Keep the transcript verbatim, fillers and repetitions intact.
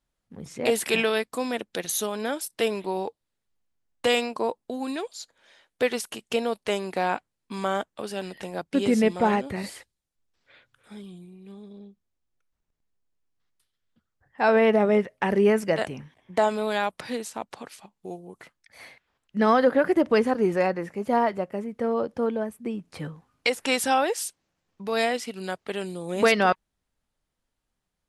muy Es que cerca. lo de comer personas, tengo, tengo unos, pero es que que no tenga ma, o sea, no tenga No pies y tiene manos. patas. Ay, no. A ver, a ver, Da- arriesgate. dame una pesa, por favor. No, yo creo que te puedes arriesgar, es que ya, ya casi todo, todo lo has dicho. Es que, ¿sabes? Voy a decir una, pero no es Bueno, a-